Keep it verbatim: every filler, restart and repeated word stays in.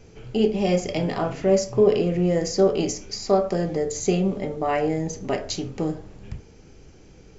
It has an alfresco area so it's sorta the same ambience but cheaper